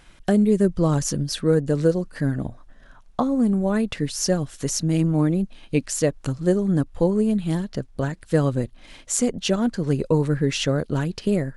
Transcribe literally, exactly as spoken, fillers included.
Under the blossoms rode the Little Colonel, all in white herself this May morning, except the little Napoleon hat of black velvet set jauntily over her short light hair.